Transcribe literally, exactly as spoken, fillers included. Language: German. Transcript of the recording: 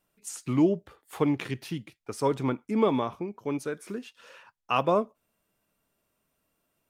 Lob von Kritik. Das sollte man immer machen, grundsätzlich, aber